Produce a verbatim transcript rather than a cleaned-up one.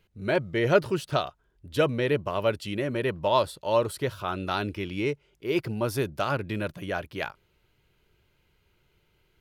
میں بے حد خوش تھا جب میرے باورچی نے میرے باس اور اس کے خاندان کے لیے ایک مزیدار ڈنر تیار کیا۔